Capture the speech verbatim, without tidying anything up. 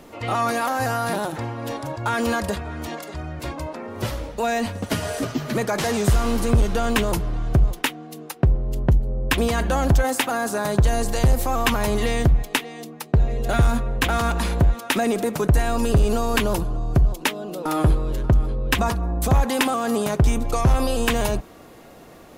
Oh yeah, yeah, yeah. Another. Well, make I tell you something you don't know. Me, I don't trespass, I just there for my lane. Uh, uh, many people tell me no, no. Uh, but for the money, I keep coming.